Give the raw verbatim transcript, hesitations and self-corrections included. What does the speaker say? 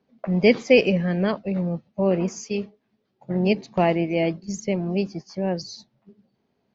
ndetse ihana uyu mupolisi ku myitwarire yagize muri iki kibazo